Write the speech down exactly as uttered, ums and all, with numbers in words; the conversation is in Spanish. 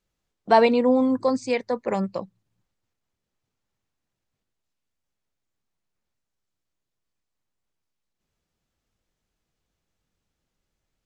Va a venir un concierto pronto.